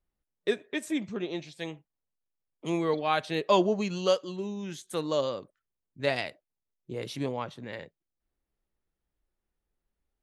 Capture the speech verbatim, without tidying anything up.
it, it seemed pretty interesting when we were watching it. Oh, will we lo- lose to love that? Yeah, she been watching that.